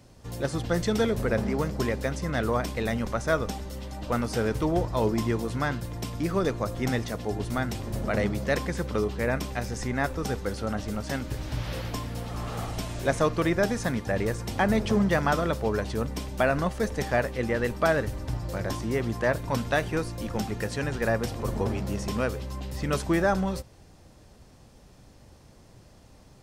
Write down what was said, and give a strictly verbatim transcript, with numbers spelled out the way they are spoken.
la suspensión del operativo en Culiacán, Sinaloa el año pasado, cuando se detuvo a Ovidio Guzmán, hijo de Joaquín El Chapo Guzmán, para evitar que se produjeran asesinatos de personas inocentes. Las autoridades sanitarias han hecho un llamado a la población para no festejar el Día del Padre, para así evitar contagios y complicaciones graves por COVID diecinueve. Si nos cuidamos,